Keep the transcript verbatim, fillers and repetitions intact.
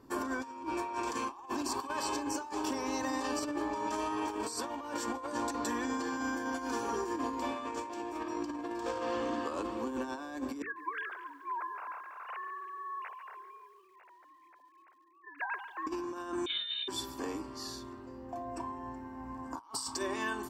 All these questions I can't answer, so much work to do. But when I get my mirror's face, I'll stand